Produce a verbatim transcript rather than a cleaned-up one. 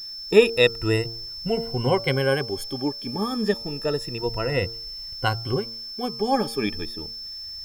এই এপটোৱে মোৰ ফোনৰ কেমেৰাৰে বস্তুবোৰ কিমান যে সোনকালে চিনিব পাৰে তাক লৈ মই বৰ আচৰিত হৈছোঁ।